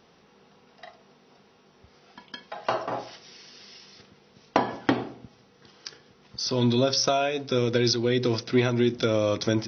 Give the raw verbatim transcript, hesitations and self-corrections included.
So on the left side uh, there is a weight of three hundred twenty